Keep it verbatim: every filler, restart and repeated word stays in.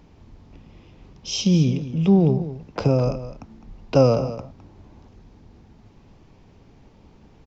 系陆可的